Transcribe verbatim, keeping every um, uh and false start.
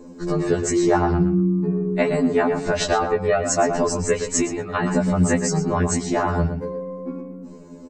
achtundvierzig Jahren. Alan Young verstarb im Jahr zweitausendsechzehn im Alter von sechsundneunzig Jahren.